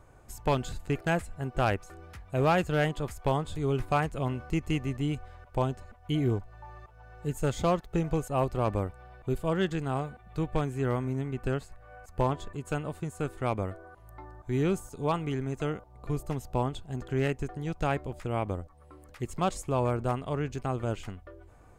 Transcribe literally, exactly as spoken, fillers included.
Sponge thickness and types. A wide range of sponge you will find on T T D D dot E U. It's a short pimples out rubber. With original two point zero millimeter sponge, it's an offensive rubber. We used one millimeter custom sponge and created new type of rubber. It's much slower than original version.